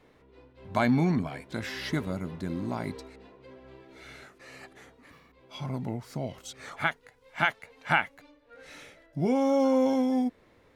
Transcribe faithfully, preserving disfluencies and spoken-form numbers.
By moonlight, a shiver of delight. Horrible thoughts. Hack, hack, hack. Whoa!